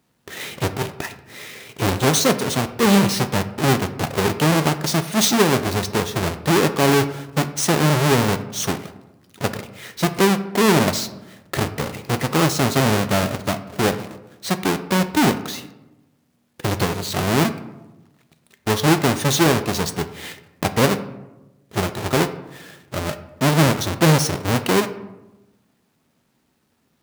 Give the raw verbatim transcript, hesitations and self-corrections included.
Eteenpäin. Eli jos et osaa tehdä sitä liikettä oikein, vaikka se fysiologisesti olisi hyvä työkalu, niin se on huono sulle. Okei. Sitten kolmas kriteeri, mikä kanssa on sellainen, jota ottaa huomioon. Se tuottaa tuloksia. Eli toisin sanoen, jos liike on fysiologisesti pätevä, hyvä työkalu, ihminen osaa tehdä sen oikein,